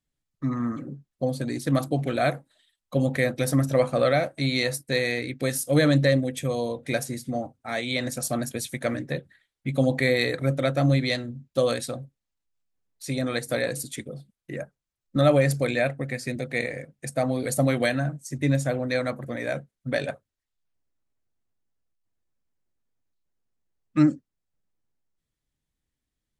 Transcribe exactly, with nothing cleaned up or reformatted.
mm, ¿cómo se le dice? Más popular, como que clase más trabajadora y este, y pues obviamente hay mucho clasismo ahí en esa zona específicamente y como que retrata muy bien todo eso, siguiendo la historia de estos chicos. Y ya. No la voy a spoilear porque siento que está muy, está muy buena. Si tienes algún día una oportunidad, vela. Mm,